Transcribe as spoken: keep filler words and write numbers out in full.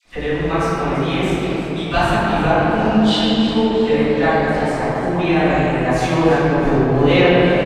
Tenemos máximo de diez y vas a activar un chingo de ventajas, esa furia, regeneración, acto de poder.